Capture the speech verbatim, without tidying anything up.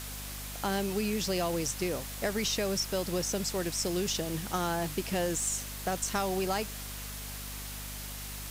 Um, we usually always do. Every show is filled with some sort of solution uh, because that's how we like